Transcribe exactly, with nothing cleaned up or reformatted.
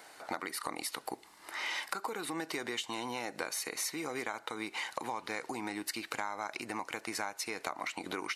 na Bliskom istoku. Kako razumeti objašnjenje da se svi ovi ratovi vode u ime ljudskih prava i demokratizacije tamošnjih društva?